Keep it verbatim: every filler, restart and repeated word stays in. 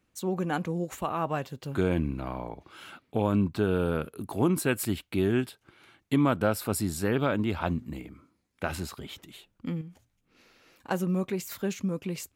Sogenannte hochverarbeitete. Genau. Und äh, grundsätzlich gilt, immer das, was Sie selber in die Hand nehmen. Das ist richtig. Also möglichst frisch, möglichst